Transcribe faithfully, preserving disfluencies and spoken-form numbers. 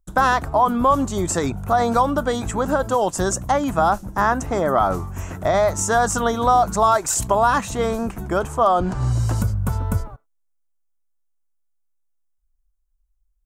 back on mum duty, playing on the beach with her daughters Ava and Hero. It certainly looked like splashing good fun.